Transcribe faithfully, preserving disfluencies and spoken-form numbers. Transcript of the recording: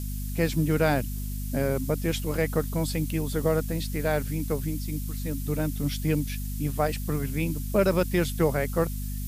queres melhorar, uh, bateste o recorde com cem quilos, agora tens de tirar vinte ou vinte e cinco por cento durante uns tempos e vais progredindo para bateres o teu recorde.